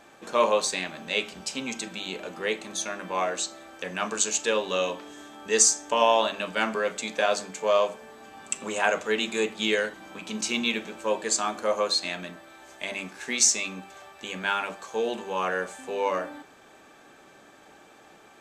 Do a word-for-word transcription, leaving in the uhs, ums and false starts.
coho salmon. They continue to be a great concern of ours. Their numbers are still low. This fall in November of two thousand twelve, we had a pretty good year. We continue to focus on coho salmon and increasing the amount of cold water for